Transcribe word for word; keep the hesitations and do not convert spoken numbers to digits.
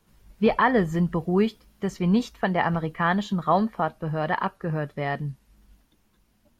Wir alle sind beruhigt, dass wir nicht von der amerikanischen Raumfahrtbehörde abgehört werden.